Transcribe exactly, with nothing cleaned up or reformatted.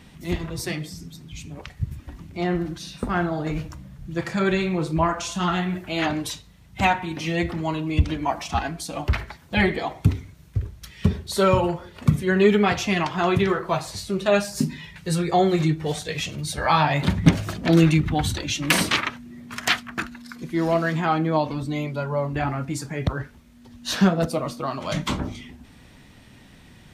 and the same system sensor smoke. And finally, the coding was March time, and Happy Jig wanted me to do March time, so there you go. So if you're new to my channel, how we do request system tests is we only do pull stations, or I only do pull stations. If you're wondering how I knew all those names, I wrote them down on a piece of paper. So that's what I was throwing away.